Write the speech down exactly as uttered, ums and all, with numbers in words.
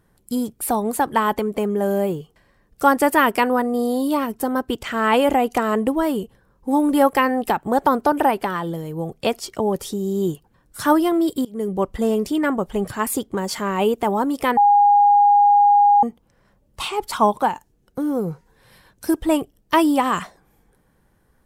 อีกสองสัปดาห์เต็มๆเลยก่อนจะจากกันวันนี้อยากจะมาปิดท้ายรายการด้วยวงเดียวกันกับเมื่อตอนต้นรายการเลยวง เอช โอ ที เขายังมีอีกหนึ่งบทเพลงที่นำบทเพลงคลาสสิกมาใช้แต่ว่ามีการแทบช็อกอ่ะเออคือเพลงไอ้ยา